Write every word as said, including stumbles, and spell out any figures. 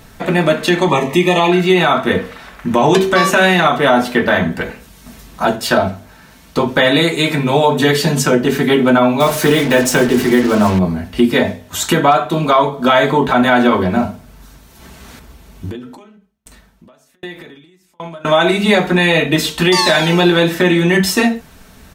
अपने बच्चे को भर्ती करा लीजिए यहाँ पे, बहुत पैसा है यहाँ पे आज के टाइम पे। अच्छा, तो पहले एक नो ऑब्जेक्शन सर्टिफिकेट बनाऊंगा, फिर एक डेथ सर्टिफिकेट बनाऊंगा मैं, ठीक है? उसके बाद तुम गाँव गाय को उठाने आ जाओगे ना? बिल्कुल। बस फिर एक रिलीज फॉर्म बनवा लीजिए अपने डिस्ट्रिक्ट एनिमल वेलफेयर यूनिट से।